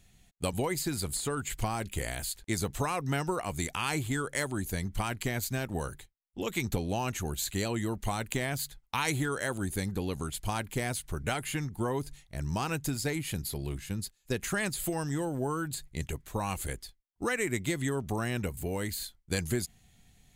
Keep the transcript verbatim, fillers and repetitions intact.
The Voices of Search podcast is a proud member of the I Hear Everything podcast network. Looking to launch or scale your podcast? I Hear Everything delivers podcast production, growth, and monetization solutions that transform your words into profit. Ready to give your brand a voice? Then visit